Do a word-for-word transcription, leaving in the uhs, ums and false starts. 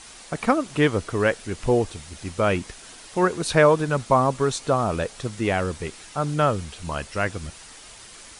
I can't give a correct report of the debate, for it was held in a barbarous dialect of the Arabic unknown to my dragoman.